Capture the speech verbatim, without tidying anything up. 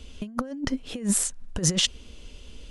England, his position